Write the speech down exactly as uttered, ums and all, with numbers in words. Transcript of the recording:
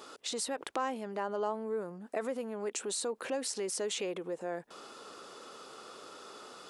She swept by him down the long room, everything in which was so closely associated with her.